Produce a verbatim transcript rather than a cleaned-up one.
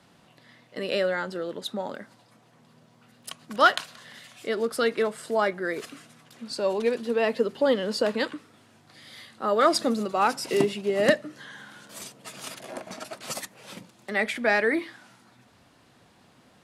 and the ailerons are a little smaller. But it looks like it'll fly great. So we'll give it to back to the plane in a second. Uh, what else comes in the box is you get an extra battery,